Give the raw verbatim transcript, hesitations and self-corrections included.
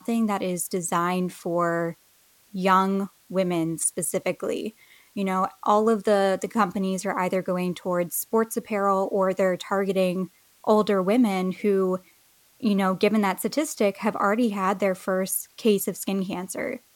thing that is designed for young women specifically. You know, all of the, the companies are either going towards sports apparel or they're targeting older women who, you know, given that statistic, have already had their first case of skin cancer.